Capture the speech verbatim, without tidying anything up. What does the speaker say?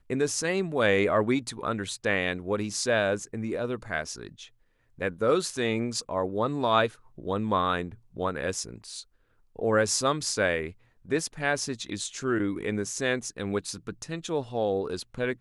In the same way are we to understand what he says in the other passage, that those things are one life, one mind, one essence. Or as some say, this passage is true in the sense in which the potential whole is predicated